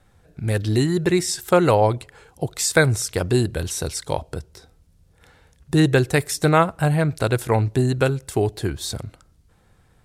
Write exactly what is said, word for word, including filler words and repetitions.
med Libris förlag och Svenska Bibelsällskapet. Bibeltexterna är hämtade från Bibel tvåtusen.